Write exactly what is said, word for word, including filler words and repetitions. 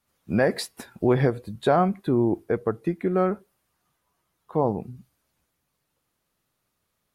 Next, we have to jump to a particular column.